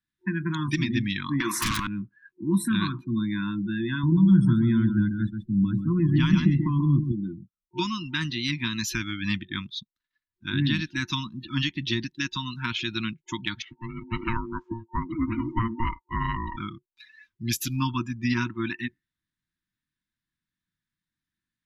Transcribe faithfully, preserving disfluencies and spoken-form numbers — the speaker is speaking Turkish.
Değil mi demiyor aslında. O sırada evet. aklıma geldi. Yani onu da mesela bir yerde yaklaşmıştım başta ama izlediğim yani, şey falan hatırlıyorum. Bunun bence yegane sebebi ne biliyor musun? Ee, hmm. Jared Leto, öncelikle Jared Leto'nun her şeyden önce çok yakışıklı. mister Nobody diğer böyle